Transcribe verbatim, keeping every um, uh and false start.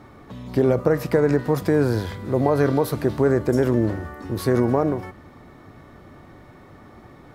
Que la práctica del deporte es lo más hermoso que puede tener un, un ser humano.